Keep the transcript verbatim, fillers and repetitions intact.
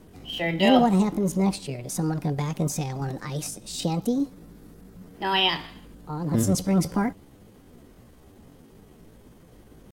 Sure do. I wonder what happens next year. Does someone come back and say, I want an ice shanty? Oh, yeah. On Hudson mm-hmm. Springs Park?